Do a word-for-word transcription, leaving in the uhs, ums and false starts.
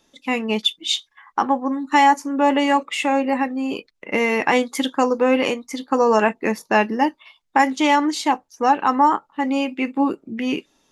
erken geçmiş. Ama bunun hayatını böyle yok şöyle hani e, entrikalı böyle entrikalı olarak gösterdiler. Bence yanlış yaptılar ama hani bir bu bir